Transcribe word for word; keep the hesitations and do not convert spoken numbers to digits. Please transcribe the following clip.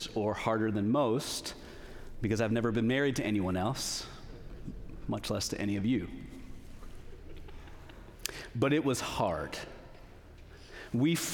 or harder than most because I've never been married to anyone else, much less to any of you. But it was hard. We